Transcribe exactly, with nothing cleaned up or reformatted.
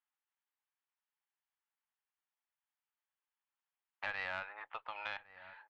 अरे यार ये तो तुमने